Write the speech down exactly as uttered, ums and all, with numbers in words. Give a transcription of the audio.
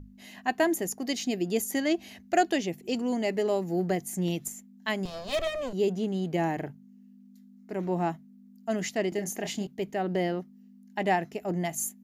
A tam se skutečně vyděsili, protože v iglu nebylo vůbec nic. Ani jeden jediný dar. Proboha, on už tady ten strašný pytel byl a dárky odnes.